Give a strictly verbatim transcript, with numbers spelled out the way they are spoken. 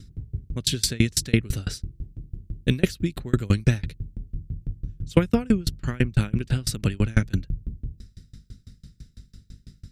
Let's just say it stayed with us. And next week we're going back. So I thought it was prime time to tell somebody what happened.